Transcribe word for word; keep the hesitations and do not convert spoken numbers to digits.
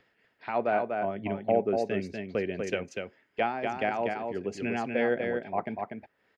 how that, how that uh, you know, uh, all, you know, those, all things those things played in. Played so, in. So, guys, guys, gals, gals, if you're listening, if you're listening out there, out there and we're talking, talking